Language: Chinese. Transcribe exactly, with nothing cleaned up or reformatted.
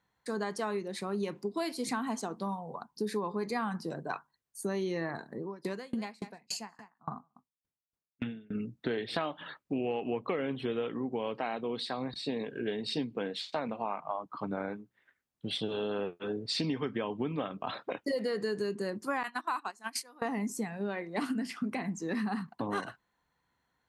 受到教育的时候也不会去伤害小动物，就是我会这样觉得，所以我觉得应该是本善。嗯嗯，对，像我我个人觉得，如果大家都相信人性本善的话啊，可能就是心里会比较温暖吧。对对对对对，不然的话好像社会很险恶一样那种感觉。嗯，